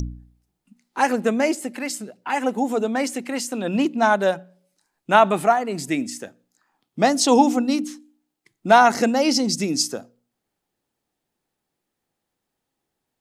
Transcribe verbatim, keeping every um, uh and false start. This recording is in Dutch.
Eigenlijk, de meeste christenen, eigenlijk hoeven de meeste christenen niet naar, de, naar bevrijdingsdiensten. Mensen hoeven niet naar genezingsdiensten.